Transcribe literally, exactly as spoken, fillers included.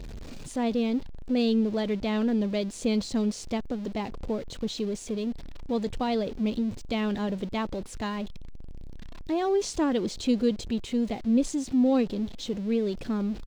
sighed Anne, laying the letter down on the red sandstone step of the back porch where she was sitting, while the twilight rained down out of a dappled sky. I always thought it was too good to be true that Missus Morgan should really come.